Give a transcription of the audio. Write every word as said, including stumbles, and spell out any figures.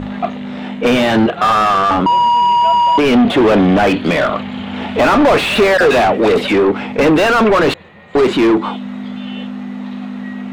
and um, into a nightmare. And I'm going to share that with you, and then I'm going to share with you